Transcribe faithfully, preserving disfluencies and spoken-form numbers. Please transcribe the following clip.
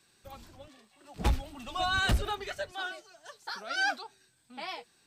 Uang, uang, uang belum. Mas, sudah mikir mas. Sudah ini tuh. Eh,